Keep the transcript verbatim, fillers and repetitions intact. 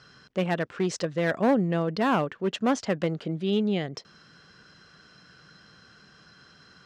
They had a priest of their own, no doubt, which must have been convenient.